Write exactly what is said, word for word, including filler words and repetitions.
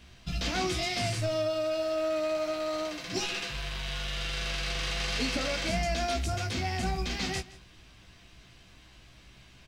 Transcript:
Y solo quiero, solo quiero.